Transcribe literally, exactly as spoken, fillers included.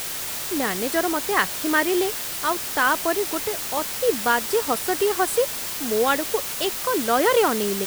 Manager मते आखि मारिले आउ तापरे गोटे अति बाजे हसटिए हसी मो आड़ को एक लय रे अनेइले।